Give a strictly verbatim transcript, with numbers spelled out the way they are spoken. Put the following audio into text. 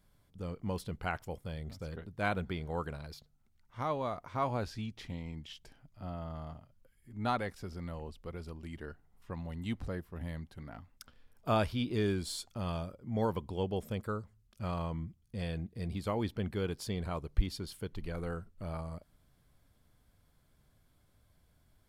the most impactful things. That's that great. That and being organized. How uh, how has he changed, uh, not X's and O's, but as a leader from when you played for him to now? Uh, he is uh, more of a global thinker, um, and and he's always been good at seeing how the pieces fit together. Uh,